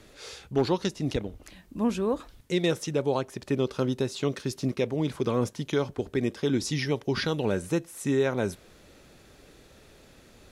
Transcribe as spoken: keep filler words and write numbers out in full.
Bonjour Christine Cabon. Bonjour. Et merci d'avoir accepté notre invitation. Christine Cabon, il faudra un sticker pour pénétrer le six juin prochain dans la Z C R, la